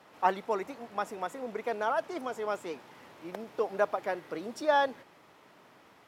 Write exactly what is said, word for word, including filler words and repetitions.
ahli politik masing-masing memberikan naratif masing-masing untuk mendapatkan perincian